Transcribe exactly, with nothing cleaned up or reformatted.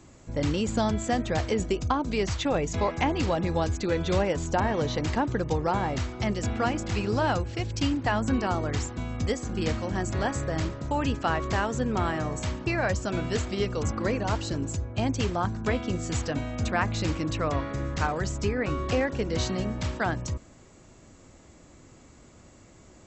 The Nissan Sentra is the obvious choice for anyone who wants to enjoy a stylish and comfortable ride and is priced below fifteen thousand dollars. This vehicle has less than forty-five thousand miles. Here are some of this vehicle's great options: anti-lock braking system, traction control, power steering, air conditioning, front